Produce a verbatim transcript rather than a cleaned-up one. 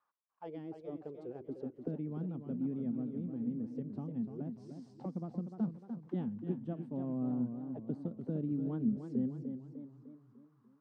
Hi guys, Hi welcome guys. to episode thirty-one of the Beauty of Rugby. My name is Sim Tong, and let's talk about some stuff. Yeah, good job for uh, episode thirty-one, Sim.